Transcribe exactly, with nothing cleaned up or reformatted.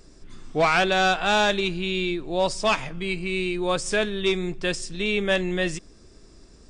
وعلى آله وصحبه وسلم تسليما مزيدا.